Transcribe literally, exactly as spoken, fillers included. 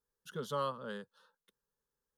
skal så øh,